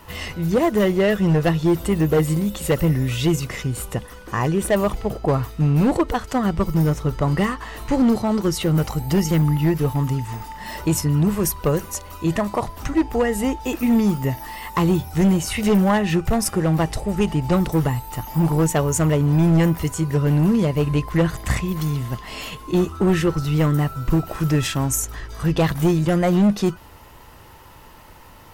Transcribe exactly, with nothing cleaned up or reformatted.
Il y a d'ailleurs une variété de basilic qui s'appelle le Jésus-Christ. Allez savoir pourquoi. Nous repartons à bord de notre Panga pour nous rendre sur notre deuxième lieu de rendez-vous. Et ce nouveau spot est encore plus boisé et humide. Allez, venez, suivez-moi, je pense que l'on va trouver des dendrobates. En gros, ça ressemble à une mignonne petite grenouille avec des couleurs très vives. Et aujourd'hui, on a beaucoup de chance. Regardez, il y en a une qui est